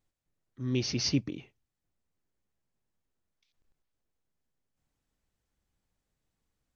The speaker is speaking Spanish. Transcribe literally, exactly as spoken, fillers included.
Mississippi.